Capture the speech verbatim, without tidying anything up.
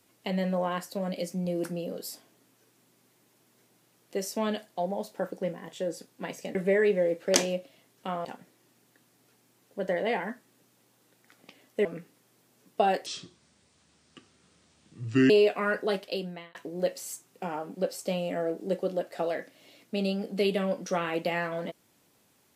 And then the last one is Nude Muse. This one almost perfectly matches my skin. They're very, very pretty. Um, but there they are. They're, but they aren't like a matte lips, um, lip stain or liquid lip color, meaning they don't dry down.